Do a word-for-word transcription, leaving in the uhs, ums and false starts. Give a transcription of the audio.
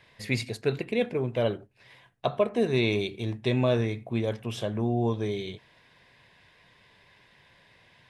físicas, pero te quería preguntar algo. Aparte de el tema de cuidar tu salud, de